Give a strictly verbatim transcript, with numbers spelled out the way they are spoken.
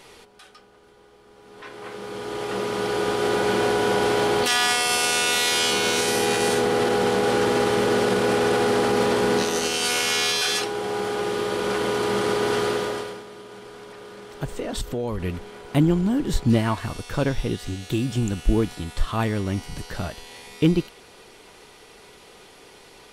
I fast forwarded, and you'll notice now how the cutter head is engaging the board the entire length of the cut, indicating